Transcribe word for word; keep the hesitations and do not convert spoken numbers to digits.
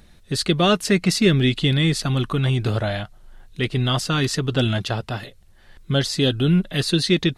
اس کے بعد سے کسی امریکی نے اس عمل کو نہیں دہرایا، لیکن ناسا اسے بدلنا چاہتا ہے۔ مرسیا ڈن ایسوسی ایٹڈ